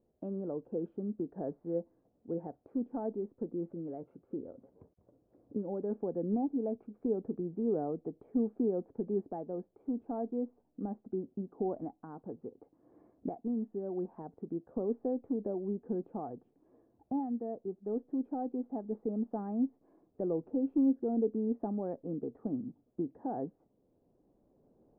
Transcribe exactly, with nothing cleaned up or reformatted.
any location because uh, we have two charges producing electric field. In order for the net electric field to be zero, the two fields produced by those two charges must be equal and opposite. That means uh, we have to be closer to the weaker charge. And uh, if those two charges have the same signs, the location is going to be somewhere in between, because